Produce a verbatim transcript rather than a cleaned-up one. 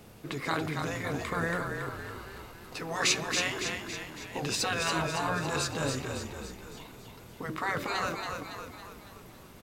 to contemplate in prayer, to worship thee, and to set it on our this day. We pray, Father,